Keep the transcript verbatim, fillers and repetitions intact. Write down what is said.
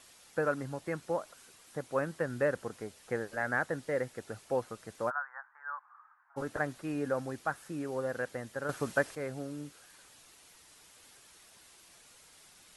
pero al mismo tiempo se puede entender, porque que de la nada te enteres que tu esposo, que toda la vida ha sido muy tranquilo, muy pasivo, de repente resulta que es un